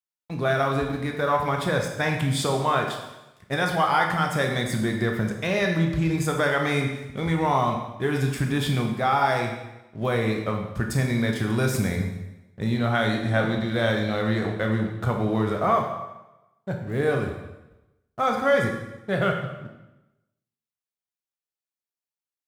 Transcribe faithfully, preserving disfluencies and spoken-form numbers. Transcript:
I'm glad I was able to get that off my chest. Thank you so much. And that's why eye contact makes a big difference. And repeating stuff back. I mean, don't get me wrong. There's the traditional guy way of pretending that you're listening. And you know how, how we do that, you know, every every couple of words, like, oh, really? Oh, it's crazy. Yeah.